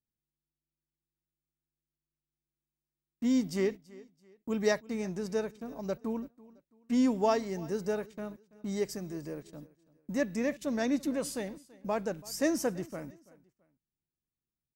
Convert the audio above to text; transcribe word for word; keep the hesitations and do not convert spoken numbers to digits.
P Z will be acting in this direction on the tool, P Y in this direction, P X in this direction. Their direction magnitude is same, but the sense are different.